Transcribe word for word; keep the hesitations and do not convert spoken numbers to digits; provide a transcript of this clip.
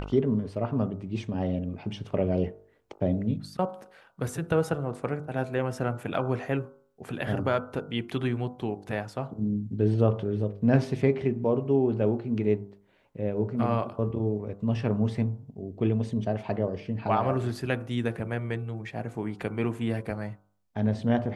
كتير بصراحة ما بتجيش معايا، يعني ما بحبش اتفرج عليها. فاهمني؟ بالظبط. بس انت مثلا لو اتفرجت عليها هتلاقي مثلا في الاول حلو، وفي الاخر اه. بقى بت... بيبتدوا يمطوا وبتاع، صح؟ مم، بالظبط بالظبط، نفس فكرة برضو ذا ووكينج ديد. ووكينج ديد اه. برضو اتناشر موسم، وكل موسم مش عارف حاجة وعشرين وعملوا حلقة. سلسلة جديدة كمان منه، مش عارف وبيكملوا فيها كمان. انا سمعت